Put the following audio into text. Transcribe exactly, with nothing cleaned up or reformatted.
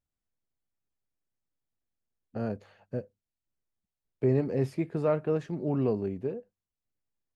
Evet. E, Benim eski kız arkadaşım Urlalıydı.